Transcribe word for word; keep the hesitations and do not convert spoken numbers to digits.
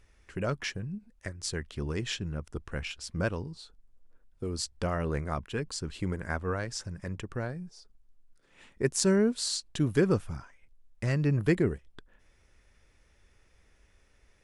Production and circulation of the precious metals, those darling objects of human avarice and enterprise. It serves to vivify and invigorate.